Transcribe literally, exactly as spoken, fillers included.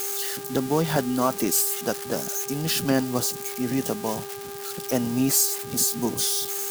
The boy had noticed that the Englishman was irritable and missed his books.